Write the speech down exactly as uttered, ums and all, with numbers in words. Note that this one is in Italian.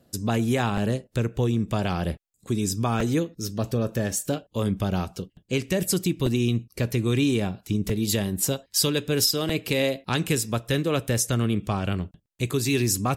sbagliare per poi imparare. Quindi sbaglio, sbatto la testa, ho imparato. E il terzo tipo di categoria di intelligenza sono le persone che anche sbattendo la testa non imparano e così risbattono